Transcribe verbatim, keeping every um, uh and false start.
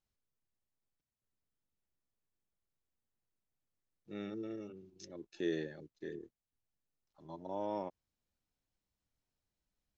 อืมโอเคโอเคอ๋อ